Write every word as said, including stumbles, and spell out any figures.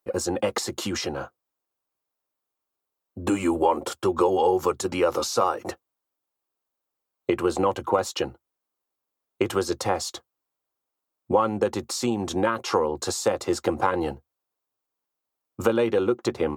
as an executioner. Do you want to go over to the other side? It was not a question. It was a test. One that it seemed natural to set his companion. Veleda looked at him